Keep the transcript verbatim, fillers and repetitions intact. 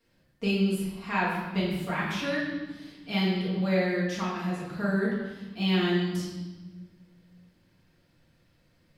things have been fractured and where trauma has occurred, and